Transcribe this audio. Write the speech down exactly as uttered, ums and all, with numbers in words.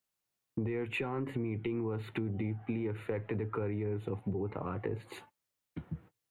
Their chance meeting was to deeply affect the careers of both artists.